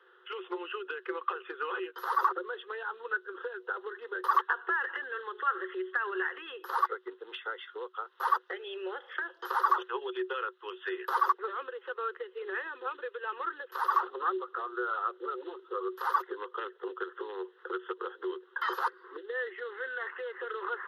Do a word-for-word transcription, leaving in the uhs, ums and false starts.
فلوس موجوده كما قال سي زهير، ماش ما يعملون التمثال تاع بورقيبه ابار انه المتوظف يستاول عليه. انت مش عايش في الواقع. اني موظف هو الاداره التونسيه. عمري سبعة وثلاثين عام، عمري بالعمر لسه نعلق على عدنان موصل كما قالت ام كلثوم لسه بحدود. بالله شوف لنا حكايه الرخص